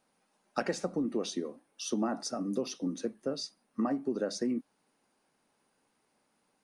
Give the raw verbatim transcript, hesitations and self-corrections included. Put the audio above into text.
Aquesta puntuació, sumats ambdós conceptes, mai podrà ser